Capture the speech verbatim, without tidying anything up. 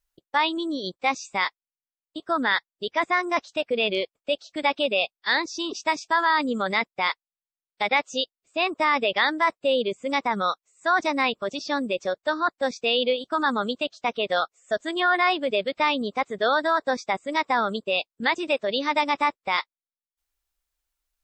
いっぱい見に行ったしさ。リコマ、リカさんが来てくれるって聞くだけで安心したしパワーにもなった。ただち、センターで頑張っている姿も、そうじゃないポジションでちょっとホッとしているイコマも見てきたけど、卒業ライブで舞台に立つ堂々とした姿を見て、マジで鳥肌が立った。